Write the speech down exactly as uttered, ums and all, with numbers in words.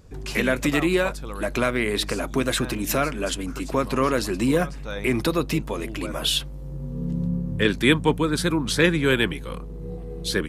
En la artillería, la clave es que la puedas utilizar las veinticuatro horas del día en todo tipo de climas. El tiempo puede ser un serio enemigo. Se